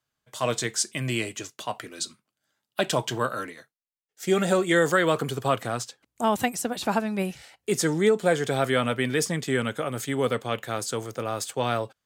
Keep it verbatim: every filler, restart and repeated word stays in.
Politics in the Age of Populism. I talked to her earlier. Fiona Hill, you're very welcome to the podcast. Oh, thanks so much for having me. It's a real pleasure to have you on. I've been listening to you on a, on a few other podcasts over the last while.